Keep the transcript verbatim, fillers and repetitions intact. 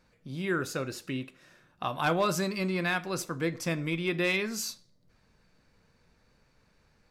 year, so to speak. Um, I was in Indianapolis for Big Ten Media Days.